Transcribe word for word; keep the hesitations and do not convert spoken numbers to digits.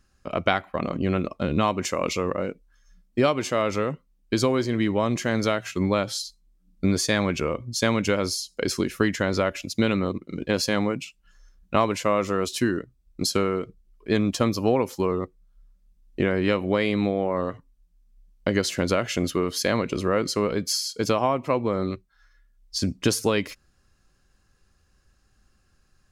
a back runner, you know, an arbitrager, right? The arbitrager is always going to be one transaction less than the sandwicher. The sandwicher has basically three transactions minimum in a sandwich. An arbitrager has two. And so in terms of order flow, you know, you have way more, I guess, transactions with sandwiches, right? So it's it's a hard problem. So just like